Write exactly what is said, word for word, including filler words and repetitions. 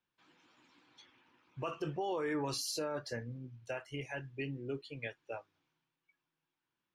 But the boy was certain that he had been looking at them.